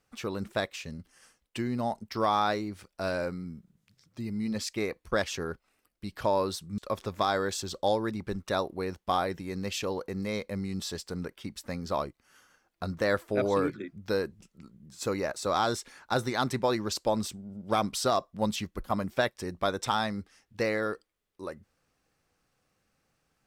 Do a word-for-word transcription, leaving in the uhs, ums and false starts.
actual infection do not drive um, the immune escape pressure, because most of the virus has already been dealt with by the initial innate immune system that keeps things out. And therefore, Absolutely. the so yeah, so as as the antibody response ramps up, once you've become infected, by the time they're like